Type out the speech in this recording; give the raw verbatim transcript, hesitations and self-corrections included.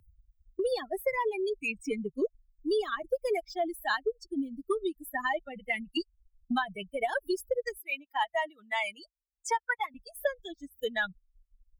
మీ అవసరాలన్నీ తీర్చేందుకు, మీ ఆర్థిక లక్ష్యాలు సాధించుకునేందుకు మీకు సహాయపడటానికి మా దగ్గర విస్తృత శ్రేణి ఖాతాలు ఉన్నాయని చెప్పడానికి సంతోషిస్తున్నాం.